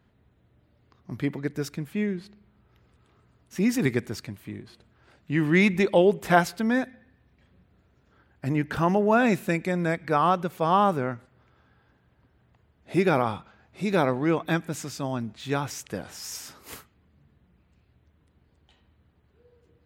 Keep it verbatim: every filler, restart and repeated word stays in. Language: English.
When people get this confused, it's easy to get this confused. You read the Old Testament and you come away thinking that God the Father, he got a, he got a real emphasis on justice.